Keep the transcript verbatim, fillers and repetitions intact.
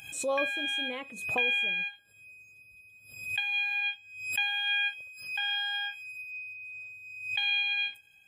Slow since the neck is pulsing.